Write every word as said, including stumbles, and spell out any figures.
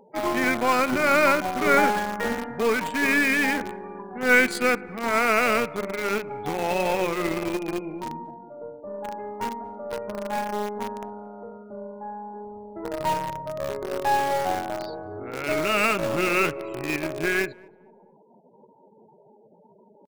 il va naître beau jour et se perdre dans l'eau. C'est l'un d'eux qu'il désire.